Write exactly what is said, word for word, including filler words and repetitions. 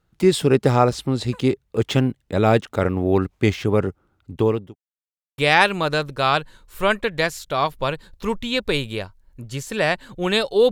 تِژھ صورتحالَس منٛز ہٮ۪کہِ أچھن علاج کرن वोल पेशेवर दौर गैर मददगार फ्रंट डेस्क स्टाफ पर त्रुट्टियै पेई गेआ जिसलै उ'नें ओह्